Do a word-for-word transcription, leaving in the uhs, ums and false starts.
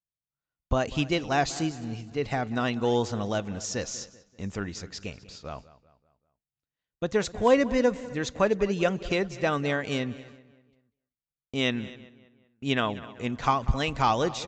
But he did last season, he did have nine goals and eleven assists in thirty-six games. So, but there's quite a bit of there's quite a bit of young kids down there in in you know in co- playing college.